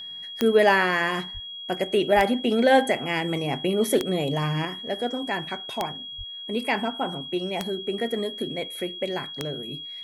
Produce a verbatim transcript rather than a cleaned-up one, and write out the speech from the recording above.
คือเวลาปกติเวลาที่ปิ๊งเลิกจากงานมาเนี่ยปิ๊งรู้สึกเหนื่อยล้าแล้วก็ต้องการพักผ่อนวันนี้การพักผ่อนของปิ๊งเนี่ยคือปิ๊งก็จะนึกถึง Netflix เป็นหลักเลย